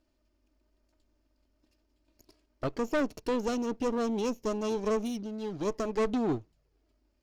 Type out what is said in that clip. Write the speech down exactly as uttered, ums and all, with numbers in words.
Показать, кто занял первое место на Евровидении в этом году.